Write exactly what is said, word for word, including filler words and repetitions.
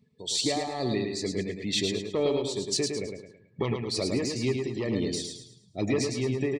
sociales, el beneficio de todos, etcétera. Bueno, pues al día siguiente ya ni eso. Al día siguiente